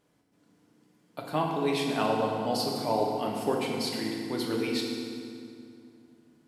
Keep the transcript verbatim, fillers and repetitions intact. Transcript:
A compilation album, also called On Fortune Street, was released.